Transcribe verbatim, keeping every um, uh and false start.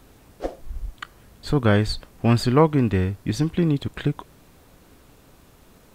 So guys, once you log in there, you simply need to click